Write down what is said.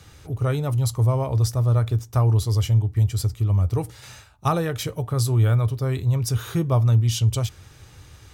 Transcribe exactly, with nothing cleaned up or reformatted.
Ukraina wnioskowała o dostawę rakiet Taurus o zasięgu pięćset kilometrów, ale jak się okazuje, no tutaj Niemcy chyba w najbliższym czasie